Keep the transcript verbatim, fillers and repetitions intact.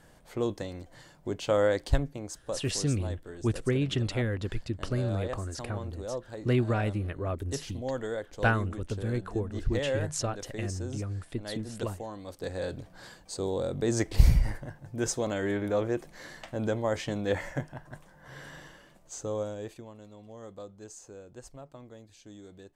floating, which are a camping spot Sir for Simeon, snipers. with rage and terror depicted and, plainly uh, upon his countenance, lay writhing um, at Robin's feet, mortar, actually, bound with the very uh, cord with which he had sought to end young Fitzooth's life. The form of the head. So uh, basically, this one I really love it, and the Martian there. So uh, if you want to know more about this uh, this map, I'm going to show you a bit.